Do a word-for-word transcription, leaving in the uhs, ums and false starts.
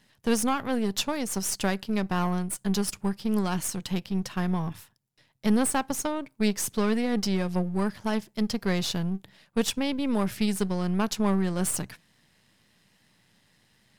There's not really a choice of striking a balance and just working less or taking time off. In this episode, we explore the idea of a work-life integration, which may be more feasible and much more realistic.